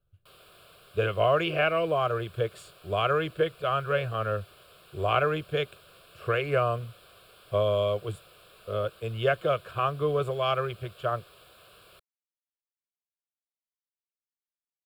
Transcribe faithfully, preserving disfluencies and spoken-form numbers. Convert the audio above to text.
that have already had our lottery picks. Lottery picked Andre Hunter. Lottery pick Trae Young. Uh, was uh, Onyeka Okongwu was a lottery pick. John